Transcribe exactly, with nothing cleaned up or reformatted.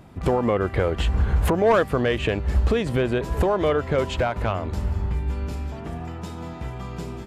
Thor Motor Coach. For more information, please visit thor motor coach dot com.